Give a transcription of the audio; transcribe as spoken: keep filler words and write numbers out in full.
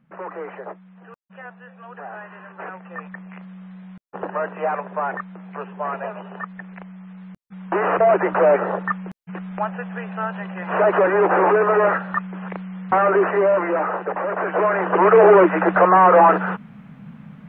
Location. Two captors notified and okay. Emergency out of front. Responding. Sergeant Craig. one six three Sergeant King. Psycho, you perimeter. Around this area. The person's running through the woods. You can come out on.